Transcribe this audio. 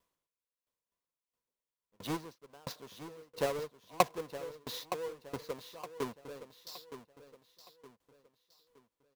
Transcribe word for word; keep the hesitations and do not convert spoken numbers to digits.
Jesus, the master storyteller, often tells the story with some shocking things.